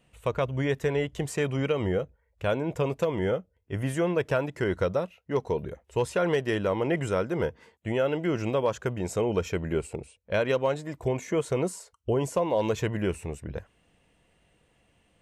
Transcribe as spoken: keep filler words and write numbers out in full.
Fakat bu yeteneği kimseye duyuramıyor, kendini tanıtamıyor. E, vizyonu da kendi köyü kadar yok oluyor. Sosyal medyayla ama ne güzel değil mi? Dünyanın bir ucunda başka bir insana ulaşabiliyorsunuz. Eğer yabancı dil konuşuyorsanız o insanla anlaşabiliyorsunuz bile.